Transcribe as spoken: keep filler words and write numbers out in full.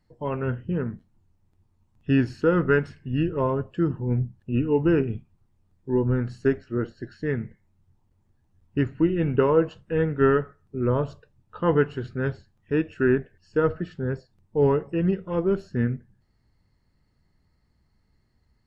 honor him. His servants ye are to whom ye obey. Romans six verse sixteen. If we indulge anger, lust, covetousness, hatred, selfishness, or any other sin,